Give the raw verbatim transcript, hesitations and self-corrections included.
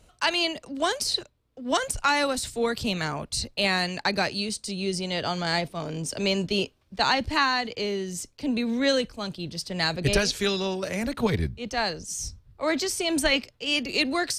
I mean, once once i O S four came out and I got used to using it on my iPhones, I mean, the the iPad is can be really clunky just to navigate. It does feel a little antiquated. It does. Or it just seems like it, it works